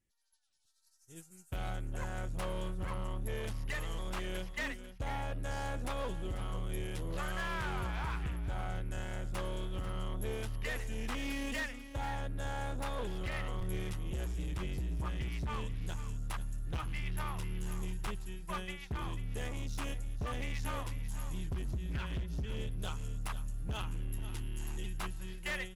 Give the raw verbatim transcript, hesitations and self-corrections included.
Here's some thottin' assholes around here, around here. Here's some thottin' assholes around here, around here. Thottin' assholes around here, yes it is. Some thottin' assholes around here, yes it is. Ain't shit, nah, nah. These bitches ain't shit, they ain't shit, they ain't shit. These bitches ain't shit, nah, nah. These bitches ain't